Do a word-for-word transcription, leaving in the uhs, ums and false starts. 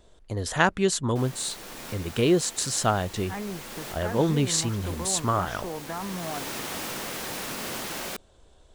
In his happiest moments, in the gayest society, I have only seen him smile.